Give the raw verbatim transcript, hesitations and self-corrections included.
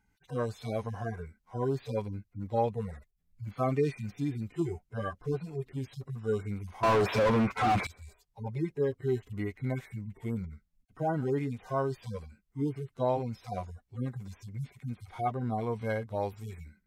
Stars to Ever Harden, Hari Seldon, and Paul Burnett. In Foundation Season two, there are presently two separate versions of Hari Seldon's consciousness, albeit there appears to be a connection between them. The Prime Radiance Hari Seldon, who is with Gaul and Salvor, learned of the significance of Haber Malovag Gaul's vision.